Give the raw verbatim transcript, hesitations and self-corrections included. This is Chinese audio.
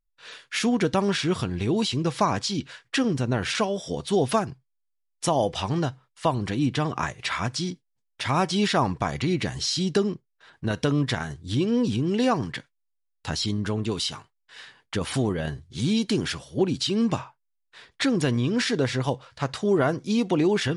梳着当时很流行的发髻，正在那儿烧火做饭。灶旁呢放着一张矮茶几，茶几上摆着一盏锡灯，那灯盏莹莹亮着。他心中就想，这妇人一定是狐狸精吧。正在凝视的时候，他突然一不留神